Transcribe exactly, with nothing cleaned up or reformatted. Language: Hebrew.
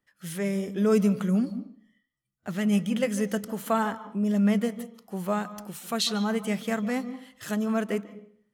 ולא יודעים כלום. אבל אני אגיד לך, זו הייתה תקופה מלמדת, תקופה, תקופה שלמדתי הכי הרבה. איך אני אומרת,